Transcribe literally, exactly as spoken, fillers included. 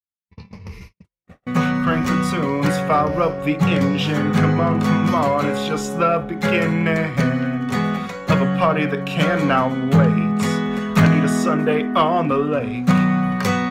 Franklin tunes, fire up the engine. Come on, come on, it's just the beginning of a party that cannot wait. I need a Sunday on the lake.